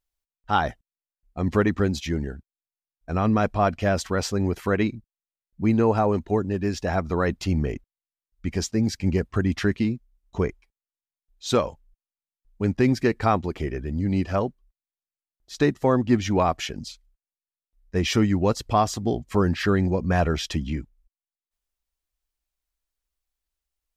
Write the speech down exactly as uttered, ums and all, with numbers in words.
Hi, I'm Freddie Prinze Junior, and on my podcast, Wrestling with Freddie, we know how important it is to have the right teammate, because things can get pretty tricky quick. So, when things get complicated and you need help, State Farm gives you options. They show you what's possible for ensuring what matters to you.